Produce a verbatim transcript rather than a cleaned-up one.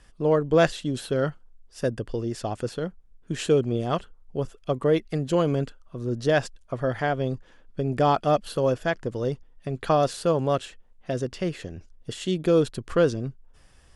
"Lord bless you, sir," said the police officer, who showed me out, with a great enjoyment of the jest of her having been got up so effectively and caused so much hesitation. "If she goes to prison,